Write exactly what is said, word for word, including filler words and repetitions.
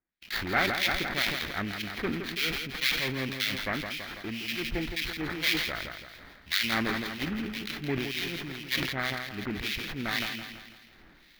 Live-Abgebracht am fünften ersten zweitausendzweiundzwanzig im Mittelpunkt des Fußballs. Name ist Willi, moderiert den Podcast mit dem dritten Namen